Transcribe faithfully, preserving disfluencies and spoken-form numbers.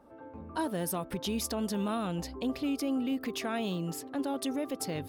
Others are produced on demand, including leukotrienes and are derivative